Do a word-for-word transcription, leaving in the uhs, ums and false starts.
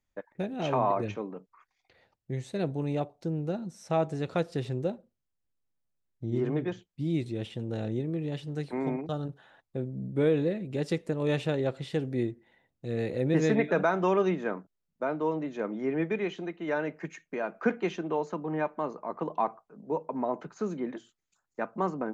Fena Çağ abi bir de. açıldı. Düşünsene bunu yaptığında sadece kaç yaşında? yirmi bir. yirmi bir yaşında ya. yirmi bir yaşındaki Hı. komutanın e, böyle gerçekten o yaşa yakışır bir e, emir Kesinlikle veriyor. ben doğru diyeceğim. Ben de onu diyeceğim. yirmi bir yaşındaki yani küçük bir yani kırk yaşında olsa bunu yapmaz. Akıl ak, bu mantıksız gelir. Yapmaz